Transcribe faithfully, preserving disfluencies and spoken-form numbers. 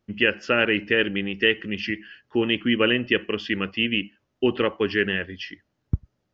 piazzare i termini tecnici con equivalenti approssimativi o troppo generici.